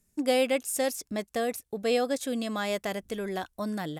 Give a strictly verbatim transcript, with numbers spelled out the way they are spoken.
Guided search methods ഉപയോഗശൂന്യമായ തരത്തിലുള്ള ഒന്നല്ല.